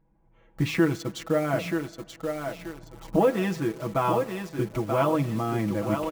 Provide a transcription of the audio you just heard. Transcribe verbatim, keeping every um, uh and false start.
Be sure to subscribe. Be sure to subscribe. What is it about the dwelling mind that we